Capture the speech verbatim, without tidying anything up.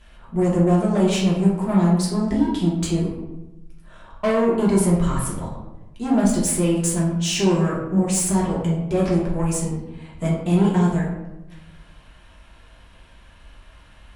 where the revelation of your crimes will lead you to. Oh, it is impossible. You must have saved some surer, more subtle and deadly poison than any other.